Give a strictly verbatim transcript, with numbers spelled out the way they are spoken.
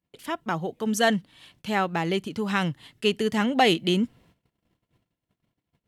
biện pháp bảo hộ công dân. Theo bà Lê Thị Thu Hằng, kể từ tháng bảy đến